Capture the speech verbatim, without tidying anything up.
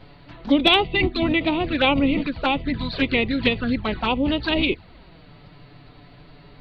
गुरदास सिंह तोड़ ने कहा कि राम रहीम के साथ भी दूसरे कैदियों जैसा ही बर्ताव होना चाहिए।